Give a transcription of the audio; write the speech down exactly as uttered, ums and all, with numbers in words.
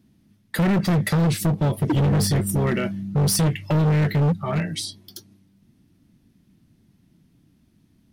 Carter played college football for the University of Florida and received All-American honors.